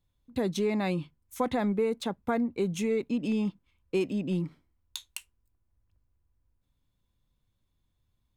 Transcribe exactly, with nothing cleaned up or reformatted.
mita jeenai fotan be capanɗe joweeɗiɗi e ɗiɗi.